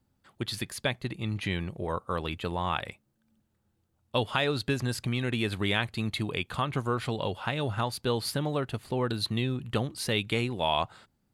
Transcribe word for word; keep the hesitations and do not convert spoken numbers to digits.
which is expected in June or early July. Ohio's business community is reacting to a controversial Ohio House bill similar to Florida's new Don't Say Gay law,